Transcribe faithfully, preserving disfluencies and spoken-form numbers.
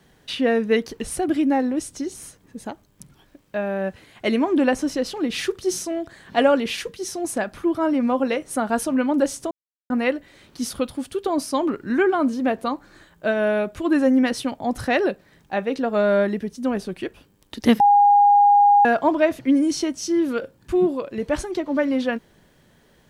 Je suis avec Sabrina Lostis, c'est ça ? Euh, elle est membre de l'association Les Choupissons. Alors les Choupissons, c'est à Plourin-les-Morlaix, c'est un rassemblement d'assistants maternels qui se retrouvent tout ensemble le lundi matin euh, pour des animations entre elles avec leur, euh, les petits dont elles s'occupent. Tout à fait. Euh, en bref, une initiative pour les personnes qui accompagnent les jeunes.